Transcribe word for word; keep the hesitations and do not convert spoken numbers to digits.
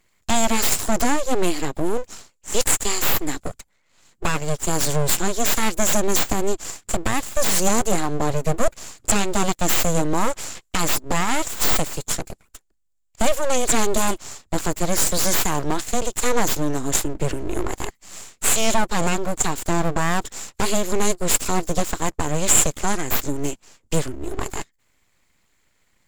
غیر از خدای مهربون هیچ کس نبود. در یکی از روزهای سرد زمستانی که برف زیادی هم باریده بود، جنگل قصه ما از برف سفید شده بود. حیوانای جنگل به خاطر سوز سرما خیلی کم از لونه هاشون بیرون می اومدن. شیر و پلنگ و کفتار و ببر و حیوانای گوشتخوار دیگه فقط برای شکار از لونه بیرون می اومدن.